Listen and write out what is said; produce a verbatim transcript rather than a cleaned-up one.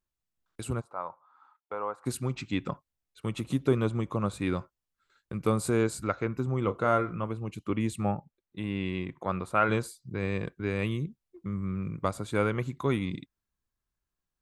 Es un estado, pero es que es muy chiquito. Es muy chiquito y no es muy conocido. Entonces, la gente es muy local, no ves mucho turismo y cuando sales de, de ahí, mm, vas a Ciudad de México y